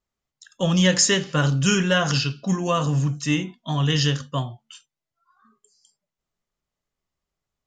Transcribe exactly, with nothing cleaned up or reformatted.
On y accède par deux larges couloirs voûtés en légère pente.